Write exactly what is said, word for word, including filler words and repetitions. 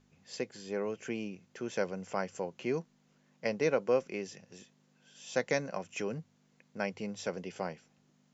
six Zero three two seven five four Q and Date of birth IS Second of June nineteen seventy five